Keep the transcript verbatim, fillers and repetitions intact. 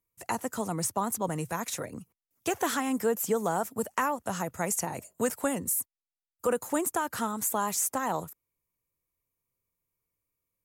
ethical and responsible manufacturing. Get the high-end goods you'll love without the high price tag with Quince. Go to quince dot com slash style